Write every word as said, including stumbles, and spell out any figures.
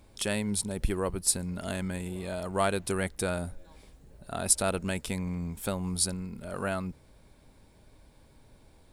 James Napier-Robertson. I am a uh, writer-director. I started making films in around